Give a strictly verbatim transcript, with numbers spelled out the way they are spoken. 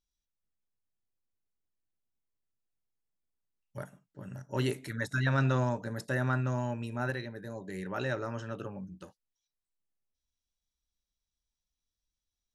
Bueno, pues nada. Oye, que me está llamando, que me está llamando mi madre que me tengo que ir, ¿vale? Hablamos en otro momento.